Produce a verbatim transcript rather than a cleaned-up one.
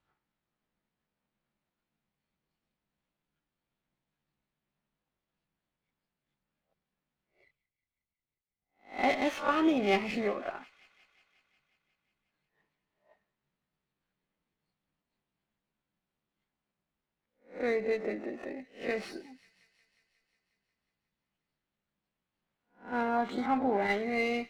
哎 ，S 八那边还是有的。对对对对对，确实。呃，平常不玩，因为